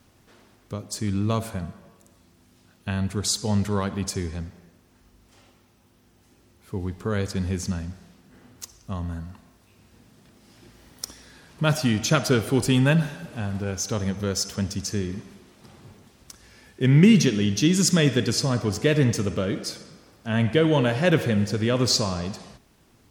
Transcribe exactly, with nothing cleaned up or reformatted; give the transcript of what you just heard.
but to love him and respond rightly to him. For we pray it in his name. Amen. Matthew chapter fourteen then, and uh, starting at verse twenty-two. Immediately Jesus made the disciples get into the boat and go on ahead of him to the other side,